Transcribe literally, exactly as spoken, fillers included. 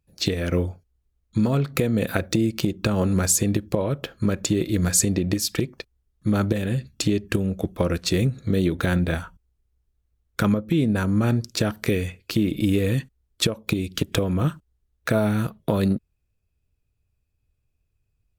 Cero. Mol Keme ati ki taun Masindi Port ma tye i Masindi District ma bene tye tung ku poroceng me Uganda. Kama pii nam man cake ki iye cok ki Kitoma ka ony